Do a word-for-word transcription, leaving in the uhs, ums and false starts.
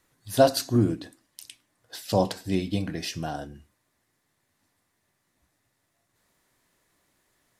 "That's good," thought the Englishman.